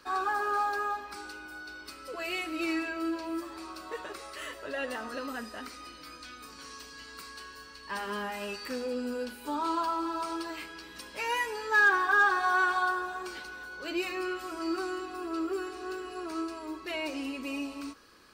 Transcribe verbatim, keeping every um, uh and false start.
with you. Wala lang, wala makanta. I could fall in love with you.